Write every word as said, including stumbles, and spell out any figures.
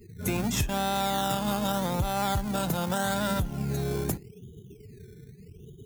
این شب به همه